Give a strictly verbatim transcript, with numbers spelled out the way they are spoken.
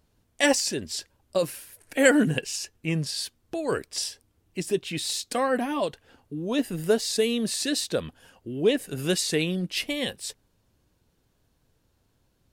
essence of fairness in sports is that you start out with the same system, with the same chance.